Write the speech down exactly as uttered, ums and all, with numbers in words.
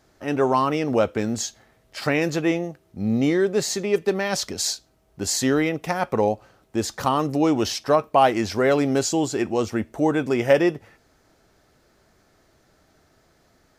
and Iranian weapons transiting near the city of Damascus, the Syrian capital. This convoy was struck by Israeli missiles. It was reportedly headed